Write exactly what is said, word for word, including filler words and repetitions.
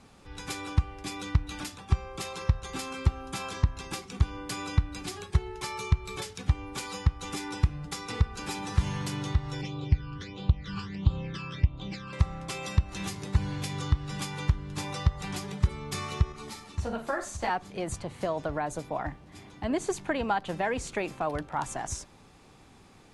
So the first step is to fill the reservoir. And this is pretty much a very straightforward process.